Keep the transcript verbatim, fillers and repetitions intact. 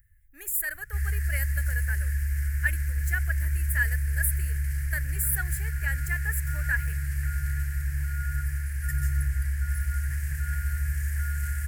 मी सर्वतोपरी प्रयत्न करत आलो आणि तुमच्या पद्धती चालत नसतील तर निस्संशय त्यांच्यातच खोट आहे.